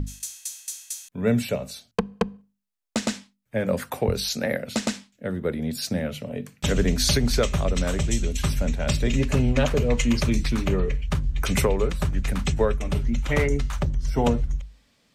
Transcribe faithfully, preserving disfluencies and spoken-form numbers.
rim shots, and of course snares. Everybody needs snares, right? Everything syncs up automatically, which is fantastic. You can map it obviously to your controllers. You can work on the decay, short,